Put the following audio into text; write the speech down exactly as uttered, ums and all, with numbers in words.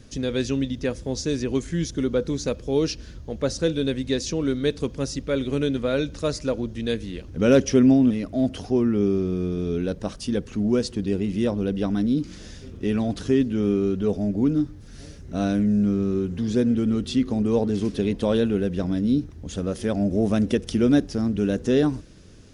Une invasion militaire française et refuse que le bateau s'approche. En passerelle de navigation, le maître principal Groenenwald trace la route du navire. Et ben là, actuellement, on est entre le, la partie la plus ouest des rivières de la Birmanie et l'entrée de, de Rangoon, à une douzaine de nautiques en dehors des eaux territoriales de la Birmanie. Bon, ça va faire en gros vingt-quatre kilomètres hein, de la terre.